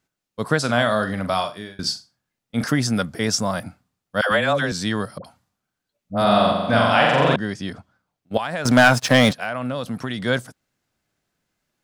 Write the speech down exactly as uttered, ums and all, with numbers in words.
What Chris and I are arguing about is increasing the baseline. Right, right now there's zero. Um, no, I totally agree with you. Why has math changed? I don't know. It's been pretty good for